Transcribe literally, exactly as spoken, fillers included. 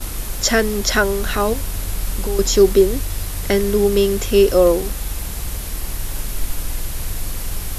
Chan Chang-hao, Goh Qiu-bin, and Lu Ming-teh Earl.